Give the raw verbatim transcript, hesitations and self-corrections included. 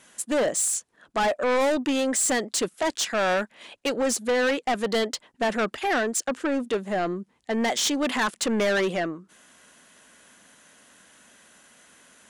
this. By Earl being sent to fetch her, it was very evident that her parents approved of him, and that she would have to marry him.